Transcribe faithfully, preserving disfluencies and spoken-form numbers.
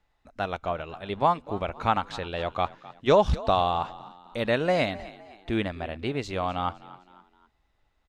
tällä kaudella, eli Vancouver Canucksille, joka johtaa edelleen Tyynenmeren divisioonaa.